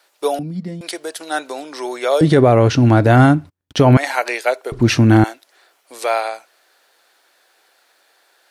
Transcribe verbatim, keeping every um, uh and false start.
به امید اینکه بتونن به اون رویایی که براش اومدن جامعه حقیقت بپوشونن و